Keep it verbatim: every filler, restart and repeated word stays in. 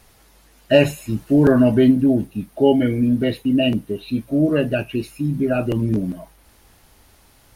Essi furono venduti come un investimento sicuro ed accessibile ad ognuno.